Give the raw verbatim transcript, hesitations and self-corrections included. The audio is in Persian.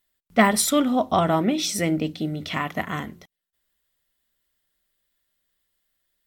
در صلح و آرامش زندگی می کرده اند.